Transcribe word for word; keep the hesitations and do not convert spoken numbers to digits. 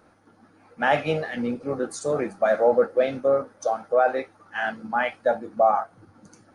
Maginn and included stories by Robert Weinberg, John Kovalic, and Mike W. Barr.